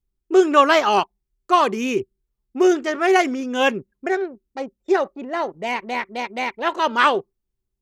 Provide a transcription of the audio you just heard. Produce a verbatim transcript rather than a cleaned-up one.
มึงโดนไล่ออกก็ดีมึงจะไม่ได้มีเงินไม่ต้องไปเที่ยวกินเหล้าแดกแดกแดกแดกแล้วก็เมา